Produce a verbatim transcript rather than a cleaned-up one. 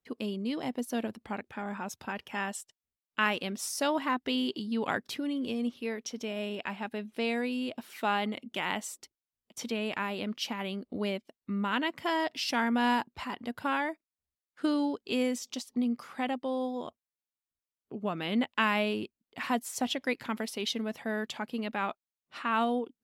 to a new episode of the Product Powerhouse podcast. I am so happy you are tuning in here today. I have a very fun guest. Today I am chatting with Monika Sharma Patnakar, who is just an incredible woman. I had such a great conversation with her talking about how